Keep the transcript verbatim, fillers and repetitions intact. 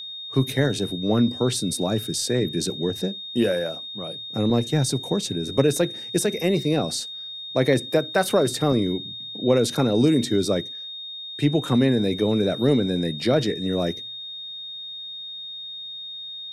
who cares if one person's life is saved? Is it worth it? Yeah, yeah, right. And I'm like, yes, of course it is. But it's like it's like anything else. Like I that that's what I was telling you. What I was kind of alluding to is like people come in and they go into that room and then they judge it, and you're like,